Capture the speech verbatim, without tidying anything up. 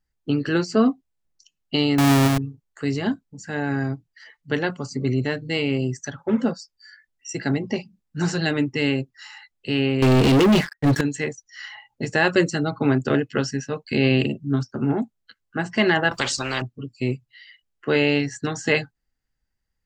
Incluso en, pues ya, o sea, ver la posibilidad de estar juntos, físicamente, no solamente eh, en línea. Entonces, estaba pensando como en todo el proceso que nos tomó, más que nada personal, porque, pues, no sé,